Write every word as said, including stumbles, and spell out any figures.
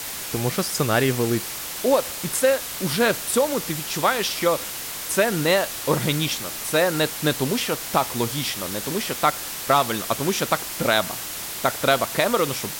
Тому що сценарій великий. От, і це уже в цьому ти відчуваєш, що це не органічно. Це не, не тому, що так логічно, не тому, що так правильно, а тому, що так треба. Так треба Кемерону, щоб